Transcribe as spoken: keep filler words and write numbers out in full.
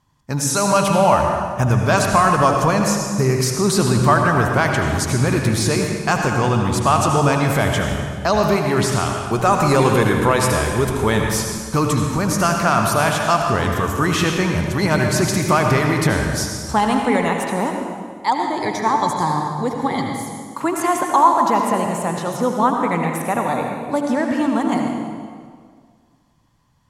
and so much more. And the best part about Quince, they exclusively partner with factories committed to safe, ethical, and responsible manufacturing. Elevate your style without the elevated price tag with Quince. Go to quince.com slash upgrade for free shipping and three sixty-five day returns. Planning for your next trip? Elevate your travel style with Quince. Quince has all the jet-setting essentials you'll want for your next getaway, like European linen.